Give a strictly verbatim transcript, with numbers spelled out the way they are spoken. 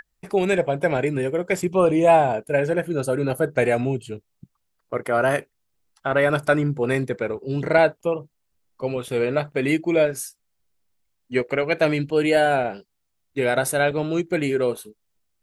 Es como un elefante marino. Yo creo que sí podría traerse el espinosaurio y no afectaría mucho, porque ahora, ahora ya no es tan imponente, pero un raptor, como se ve en las películas, yo creo que también podría llegar a ser algo muy peligroso.